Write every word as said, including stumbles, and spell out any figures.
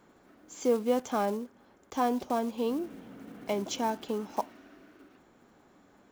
Sylvia Tan Tan Thuan Heng and Chia Keng Hock